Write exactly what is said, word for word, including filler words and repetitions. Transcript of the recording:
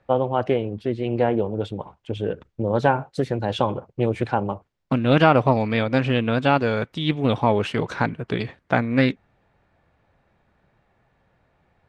大动画电影最近应该有那个什么，就是哪吒之前才上的，你有去看吗？哦，哪吒的话我没有，但是哪吒的第一部的话我是有看的，对，但那